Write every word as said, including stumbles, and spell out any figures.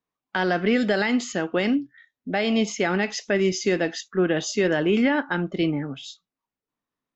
A l'abril de l'any següent va iniciar una expedició d'exploració de l'illa amb trineus.